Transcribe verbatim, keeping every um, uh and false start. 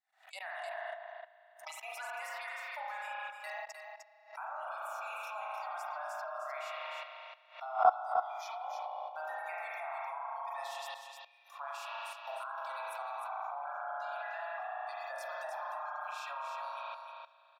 Yeah, it seems like this year people really, and I don't know, it seems like there was less celebration uh, than usual, but then again, maybe I'm wrong, maybe that's just, just impressions that I'm getting from the corner of the internet, maybe that's what that's what they were showing me.